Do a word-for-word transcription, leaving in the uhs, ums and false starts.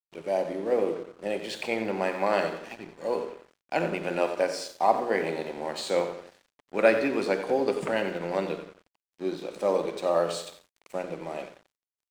of Abbey Road, and it just came to my mind, Abbey Road, I don't even know if that's operating anymore. So what I did was I called a friend in London, who's a fellow guitarist, friend of mine,